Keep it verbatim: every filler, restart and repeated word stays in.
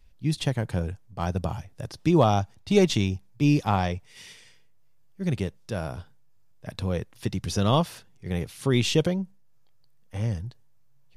Use checkout code BYTHEBY. That's B Y T H E B I. You're going to get uh, that toy at fifty percent off. You're going to get free shipping. And